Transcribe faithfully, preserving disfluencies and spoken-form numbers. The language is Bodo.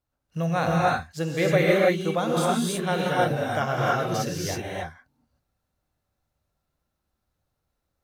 नङा, जों बेबायदि गोबां समनि हाल एवनो दाहार लानो गोसो गैया।